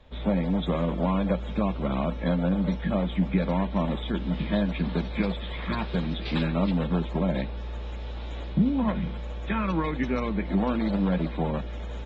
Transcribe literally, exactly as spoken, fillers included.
things are lined up to talk about, and then because you get off on a certain tangent that just happens in an unrehearsed way, down a road you go that you weren't even ready for.